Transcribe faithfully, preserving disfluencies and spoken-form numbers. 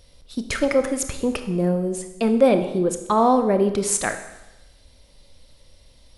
He twinkled his pink nose, and then he was all ready to start.